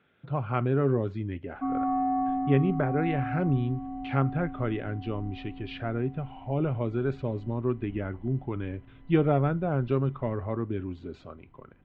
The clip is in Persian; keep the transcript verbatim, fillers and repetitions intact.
تا همه را راضی نگه دارم. یعنی برای همین کمتر کاری انجام میشه که شرایط حال حاضر سازمان رو دگرگون کنه یا روند انجام کارها رو به روز رسانی کنه.